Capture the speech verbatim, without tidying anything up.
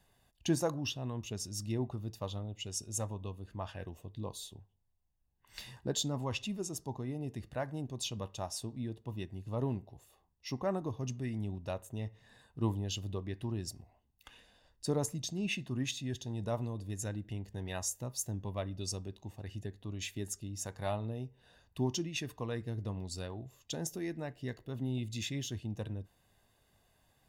czy zagłuszaną przez zgiełk wytwarzany przez zawodowych macherów od losu. Lecz na właściwe zaspokojenie tych pragnień potrzeba czasu i odpowiednich warunków. Szukano go choćby i nieudatnie, również w dobie turyzmu. Coraz liczniejsi turyści jeszcze niedawno odwiedzali piękne miasta, wstępowali do zabytków architektury świeckiej i sakralnej, tłoczyli się w kolejkach do muzeów, często jednak, jak pewnie i w dzisiejszych internet